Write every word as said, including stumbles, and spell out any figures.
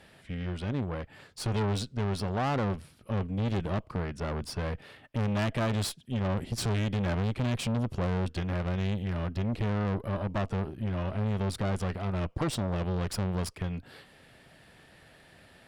few years anyway. So there was there was a lot of, of needed upgrades, I would say. And that guy just, you know, he, so he didn't have any connection to the players, didn't have any, you know, didn't care uh, about the, you know, any of those guys like on a personal level, like some of us can